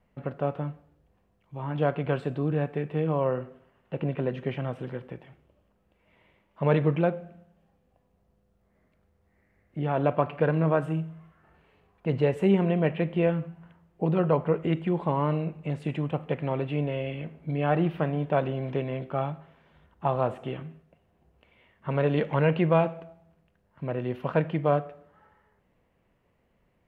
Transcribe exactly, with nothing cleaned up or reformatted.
पढ़ता था, वहाँ जाके घर से दूर रहते थे और टेक्निकल एजुकेशन हासिल करते थे। हमारी गुड लक या अल्लाह पाक की करम नवाजी कि जैसे ही हमने मैट्रिक किया उधर doctor A Q Khan institute of technology ने मियारी फ़नी तालीम देने का आगाज़ किया। हमारे लिए ऑनर की बात, हमारे लिए फ़ख्र की बात